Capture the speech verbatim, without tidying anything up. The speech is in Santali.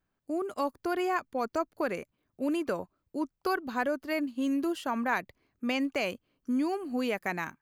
ᱩᱱ ᱚᱠᱛᱚ ᱨᱮᱭᱟᱜ ᱯᱚᱛᱚᱵ ᱠᱚᱨᱮ ᱩᱱᱤ ᱫᱚ ᱩᱛᱛᱚᱨ ᱵᱷᱟᱨᱚᱛ ᱨᱮᱱ ᱦᱤᱱᱫᱩ ᱥᱚᱢᱨᱟᱴ ᱢᱮᱱᱛᱮᱭ ᱧᱩᱢ ᱦᱩᱭ ᱟᱠᱟᱱᱟ ᱾